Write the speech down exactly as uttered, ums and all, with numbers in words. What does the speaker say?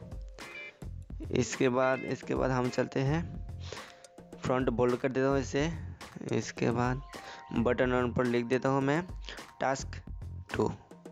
इसके बाद इसके बाद हम चलते हैं, फ्रंट बोल्ड कर देता हूँ इसे। इसके बाद बटन ऑन पर लिख देता हूँ मैं टास्क टू।